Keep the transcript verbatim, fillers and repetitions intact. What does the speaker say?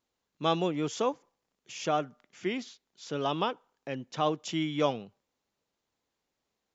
Mahmood Yusof, Shaffiq Selamat and Chow Chee Yong